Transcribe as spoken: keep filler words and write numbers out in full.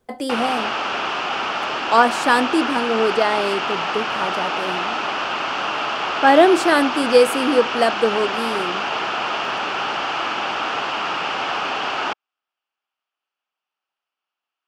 आती है और शांति भंग हो जाए तो दुख आ जाते हैं। परम शांति जैसी ही उपलब्ध होगी,